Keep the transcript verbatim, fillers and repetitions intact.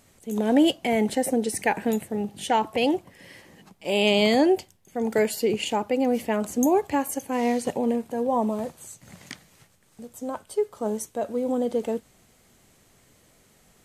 So Mommy and Cheslin just got home from shopping and from grocery shopping, and we found some more pacifiers at one of the Walmarts. It's not too close, but we wanted to go